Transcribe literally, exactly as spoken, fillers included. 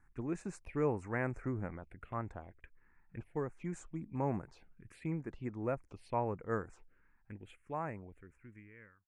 Delicious thrills ran through him at the contact, and for a few sweet moments it seemed that he had left the solid earth and was flying with her through the air.